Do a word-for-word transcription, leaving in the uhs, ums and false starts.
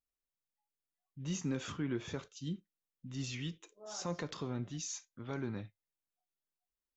dix-neuf rue Le Ferti, dix-huit, cent quatre-vingt-dix, Valenay